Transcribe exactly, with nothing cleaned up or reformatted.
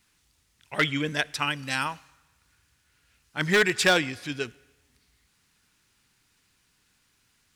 Are you in that time now? I'm here to tell you through the